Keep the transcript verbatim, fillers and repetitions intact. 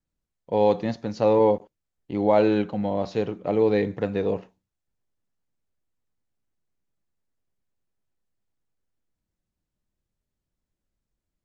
¿O tienes pensado igual como hacer algo de emprendedor?